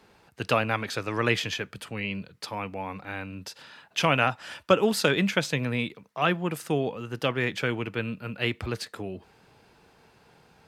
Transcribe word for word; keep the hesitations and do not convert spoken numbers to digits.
the dynamics of the relationship between Taiwan and China. But also, interestingly, I would have thought that the W H O would have been an apolitical